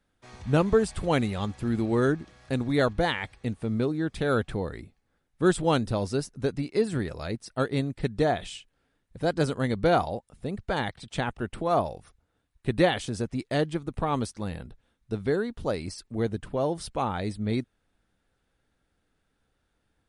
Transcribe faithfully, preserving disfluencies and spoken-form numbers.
Numbers twenty on Through the Word, and we are back in familiar territory. Verse one tells us that the Israelites are in Kadesh. If that doesn't ring a bell, think back to chapter twelve. Kadesh is at the edge of the Promised Land, the very place where the twelve spies made